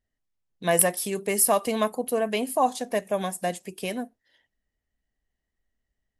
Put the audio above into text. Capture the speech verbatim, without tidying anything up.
Mas aqui o pessoal tem uma cultura bem forte até para uma cidade pequena.